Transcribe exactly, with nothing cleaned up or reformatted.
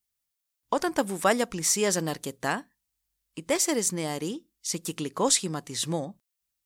Όταν τα βουβάλια πλησίαζαν αρκετά, οι τέσσερις νεαροί, σε κυκλικό σχηματισμό,